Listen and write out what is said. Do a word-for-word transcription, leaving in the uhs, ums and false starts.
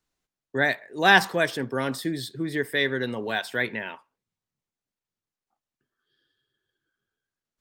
Right. Last question, Bruns. Who's who's your favorite in the West right now?